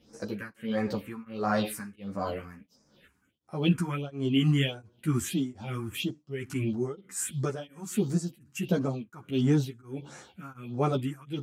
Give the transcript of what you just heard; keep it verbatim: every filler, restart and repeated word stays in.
at the detriment of human lives and the environment. I went to Alang in India to see how shipbreaking works, but I also visited Chittagong a couple of years ago. Uh, one of the other